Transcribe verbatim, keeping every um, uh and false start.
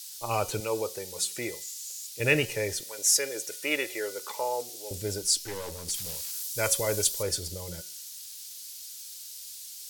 uh, to know what they must feel. In any case, when sin is defeated here, the calm will visit Spira once more. That's why this place is known as